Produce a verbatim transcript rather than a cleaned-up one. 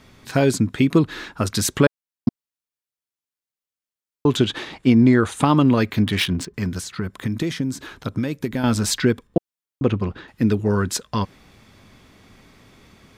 thousand people as displaced resulted in near famine-like conditions in the Strip, conditions that make the Gaza Strip uninhabitable, in the words of